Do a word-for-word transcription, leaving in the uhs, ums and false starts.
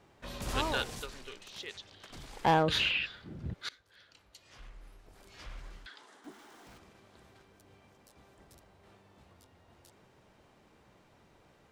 But oh. that doesn't do shit. Ouch.